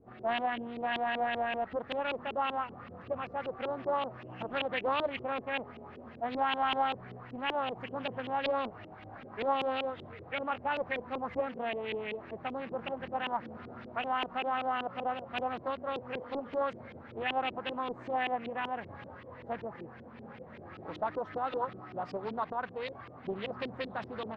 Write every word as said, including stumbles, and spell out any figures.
Portiere Sabana si è lasciato pronto a quello dei gol, ritrato andiamo finiamo al secondo pennello per marcare che como siempre es muy importante para para para para, para nosotros tres puntos y ahora podemos uh, mirar el Está costado la segunda parte, dirías que el Celta ha sido más